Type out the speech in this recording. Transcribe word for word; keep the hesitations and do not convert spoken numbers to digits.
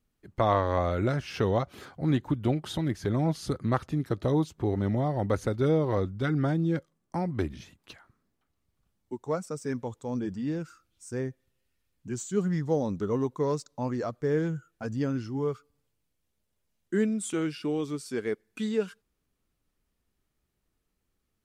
par la Shoah. On écoute donc son Excellence Martin Kothaus, pour mémoire ambassadeur d'Allemagne en Belgique. Pourquoi ça c'est important de dire? C'est les survivants de l'Holocauste, on lui appelle, a dit un jour, une seule chose serait pire